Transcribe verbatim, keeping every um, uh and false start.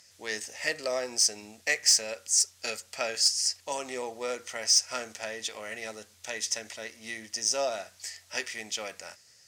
with headlines and excerpts of posts on your WordPress homepage or any other page template you desire. I hope you enjoyed that.